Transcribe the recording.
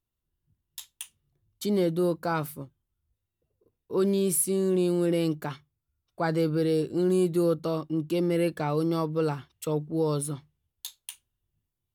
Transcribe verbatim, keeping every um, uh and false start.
Chinedu Okafor, onye isi nri nwere nka, kwadebere nri dị ụtọ nke mere ka onye ọbụla chọkwuo ọzọ.